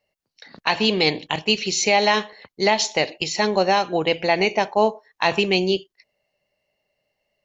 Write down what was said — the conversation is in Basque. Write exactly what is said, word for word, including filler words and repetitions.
Adimen artifiziala laster izango da gure planetako adimenik